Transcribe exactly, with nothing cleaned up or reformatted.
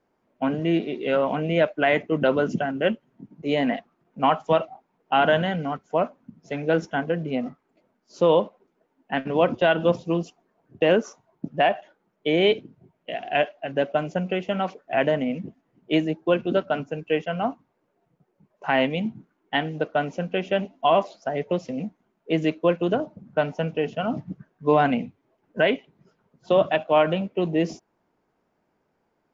only uh, only applied to double stranded D N A, not for R N A, not for single stranded D N A. So, and what Chargaff's rule tells that a uh, the concentration of adenine is equal to the concentration of thymine, and the concentration of cytosine is equal to the concentration of guanine, right? So according to this